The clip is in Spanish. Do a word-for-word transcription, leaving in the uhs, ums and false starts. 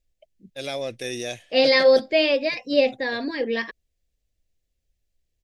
En la botella. en la botella y estaba amueblada